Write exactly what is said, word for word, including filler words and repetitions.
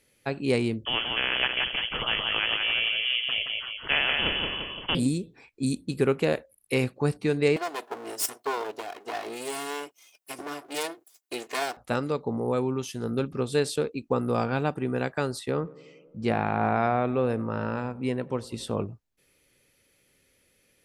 Y ahí empieza. Y, y, y creo que es cuestión de ahí donde comienza todo. Ya, ya ahí es, es más bien irte adaptando a cómo va evolucionando el proceso y cuando hagas la primera canción, ya lo demás viene por sí solo.